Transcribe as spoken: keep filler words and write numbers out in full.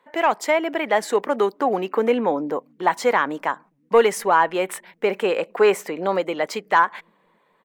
però celebre dal suo prodotto unico nel mondo, la ceramica. Bolesławiec, perché è questo il nome della città,